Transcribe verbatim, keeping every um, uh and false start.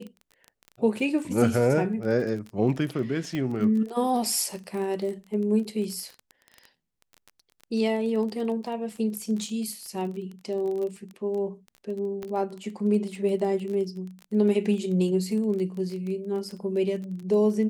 Por que que eu fiz isso, Aham, sabe? é, é, ontem foi bem assim o meu. Nossa, cara, é muito isso. E aí ontem eu não tava afim de sentir isso, sabe? Então eu fui por, pelo lado de comida de verdade mesmo. Eu não me arrependi nem um segundo, inclusive, nossa, eu comeria doze